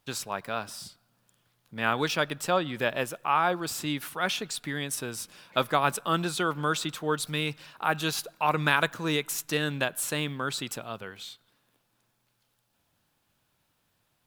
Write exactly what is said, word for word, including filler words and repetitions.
just like us. Man, I wish I could tell you that as I receive fresh experiences of God's undeserved mercy towards me, I just automatically extend that same mercy to others.